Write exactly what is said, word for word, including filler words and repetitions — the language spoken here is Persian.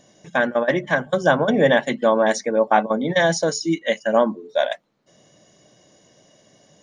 فناوری تنها زمانی به نفع جامعه است که به قوانین اساسی احترام بگذارد.